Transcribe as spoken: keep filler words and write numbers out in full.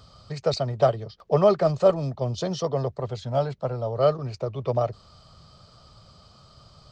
sanitarios, o no alcanzar un consenso con los profesionales para elaborar un estatuto marco.